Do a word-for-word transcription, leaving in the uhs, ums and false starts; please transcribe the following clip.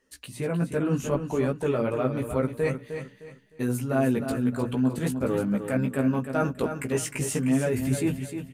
Quisiera meterle un swap coyote, la verdad mi fuerte es la electrónica automotriz, pero de mecánica no tanto. ¿Crees que se me haga difícil?